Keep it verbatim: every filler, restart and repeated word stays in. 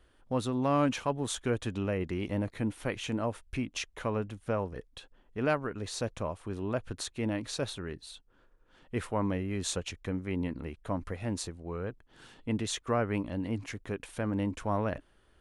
was a large hobble-skirted lady in a confection of peach-coloured velvet, elaborately set off with leopard skin accessories, if one may use such a conveniently comprehensive word in describing an intricate feminine toilette.